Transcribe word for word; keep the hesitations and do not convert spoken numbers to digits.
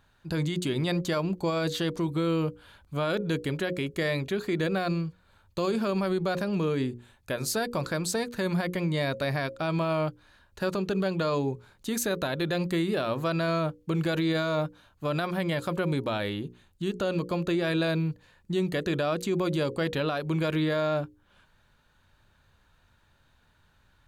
Thần di chuyển nhanh chóng qua Zeebrugge và được kiểm tra kỹ càng trước khi đến Anh. Tối hôm hai mươi ba tháng mười, cảnh sát còn khám xét thêm hai căn nhà tại hạt Amar. Theo thông tin ban đầu, chiếc xe tải được đăng ký ở Varna, Bulgaria vào năm hai nghìn không trăm mười bảy dưới tên một công ty Ireland, nhưng kể từ đó chưa bao giờ quay trở lại Bulgaria.